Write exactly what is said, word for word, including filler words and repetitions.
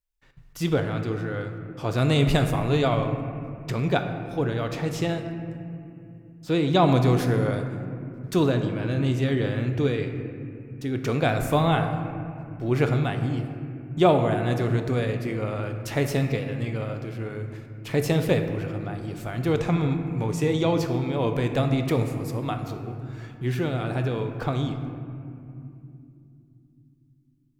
基本上就是好像那一片房子要整改或者要拆迁，所以要么就是住在里面的那些人对这个整改的方案不是很满意，要不然呢就是对这个拆迁给的那个就是拆迁费不是很满意，反正就是他们某些要求没有被当地政府所满足，于是呢他就抗议。